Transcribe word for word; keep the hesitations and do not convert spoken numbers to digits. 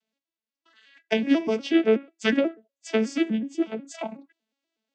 但是我觉得这个才是名字很长。